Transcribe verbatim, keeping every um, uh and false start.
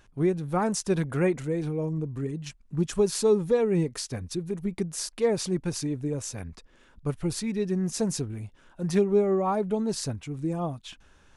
We advanced at a great rate along the bridge, which was so very extensive that we could scarcely perceive the ascent, but proceeded insensibly until we arrived on the centre of the arch.